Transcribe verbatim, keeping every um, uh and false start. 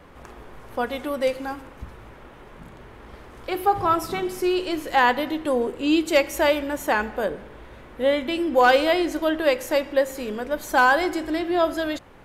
forty two देखना, if a constant c is added to each xi in a sample reading yi is equal to xi plus c, मतलब सारे जितने भी observation